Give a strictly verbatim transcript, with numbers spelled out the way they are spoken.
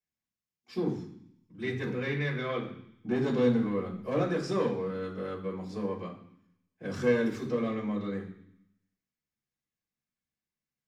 שוב, בלי דה בריינה והולנד. בלי דה בריינה והולנד. הולנד יחזור במחזור הבא, אחרי אליפות העולם למועדונים.